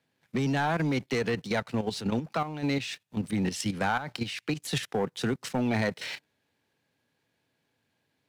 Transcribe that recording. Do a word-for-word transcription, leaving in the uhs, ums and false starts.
Wie er mit dieser Diagnose umgegangen ist und wie er seinen Weg in Spitzensport zurückgefunden hat,